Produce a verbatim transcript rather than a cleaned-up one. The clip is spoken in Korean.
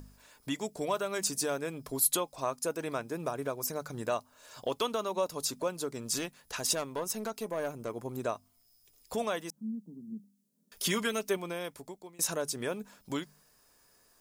미국 공화당을 지지하는 보수적 과학자들이 만든 말이라고 생각합니다. 어떤 단어가 더 직관적인지 다시 한번 생각해봐야 한다고 봅니다. 콩 아이디 기후변화 때문에 북극곰이 사라지면 물